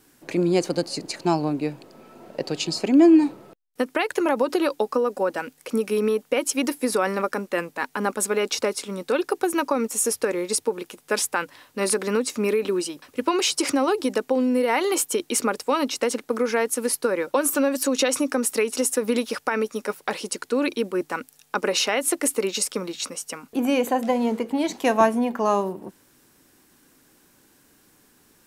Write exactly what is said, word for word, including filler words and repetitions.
Применять вот эту технологию – это очень современно. Над проектом работали около года. Книга имеет пять видов визуального контента. Она позволяет читателю не только познакомиться с историей Республики Татарстан, но и заглянуть в мир иллюзий. При помощи технологии дополненной реальности и смартфона читатель погружается в историю. Он становится участником строительства великих памятников архитектуры и быта, обращается к историческим личностям. Идея создания этой книжки возникла